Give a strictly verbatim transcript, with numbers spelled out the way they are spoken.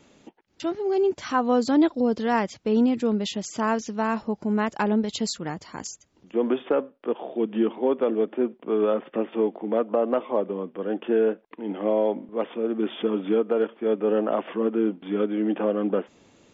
شما فکر می‌کنین توازن قدرت بین جنبش سبز و حکومت الان به چه صورت هست؟ جنبش سبز به خودی خود البته از پس حکومت بر نخواهد آمد، برای اینکه اینها وسایل بسیار زیاد در اختیار دارن، افراد زیادی رو میتوانن بس